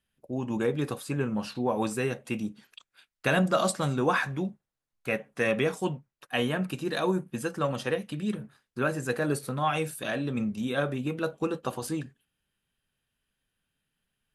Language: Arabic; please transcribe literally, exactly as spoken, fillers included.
كود وجايب لي تفصيل المشروع وازاي ابتدي. الكلام ده اصلا لوحده كانت بياخد ايام كتير قوي، بالذات لو مشاريع كبيره. دلوقتي الذكاء الاصطناعي في اقل من دقيقه بيجيب لك كل التفاصيل.